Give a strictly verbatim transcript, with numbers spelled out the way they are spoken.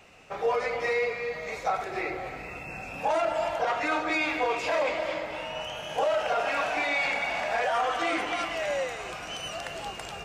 The polling day is Saturday. Vote W P for change. Vote W P and our team.